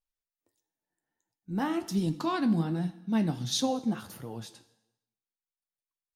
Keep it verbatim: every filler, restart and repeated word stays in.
Maart wie in kâlde moanne mei noch in soad nachtfroast.